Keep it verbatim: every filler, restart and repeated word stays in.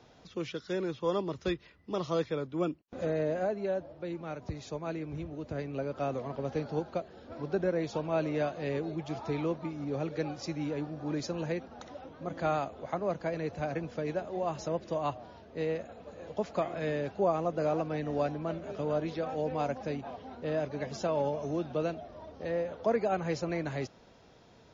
soo shaqeynay soona martay marxalado kala duwan aad iyo aad bay maaragtay Soomaaliya muhiim ugu tahay in laga qaado cunaqabataynta hubka muddo dheer ay Soomaaliya ugu jirtay lobby iyo halgan sidii ay ugu guuleysan lahayd marka waxaan u arkaa inay tahay arrin faa'iido u ah sababtoo ah qofka kuwa aan la dagaalamayno waa niman khawaarija oo maaragtay argagixisa oo awood badan qoriga aan haysanayna haysan